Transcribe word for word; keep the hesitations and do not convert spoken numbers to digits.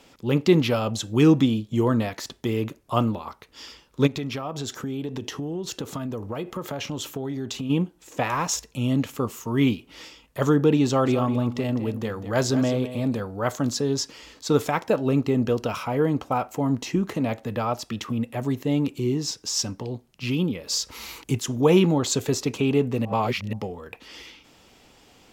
LinkedIn Jobs will be your next big unlock. LinkedIn Jobs has created the tools to find the right professionals for your team fast and for free. Everybody is already, already on LinkedIn, LinkedIn with their, their resume, resume and their references. So the fact that LinkedIn built a hiring platform to connect the dots between everything is simple genius. It's way more sophisticated than a board.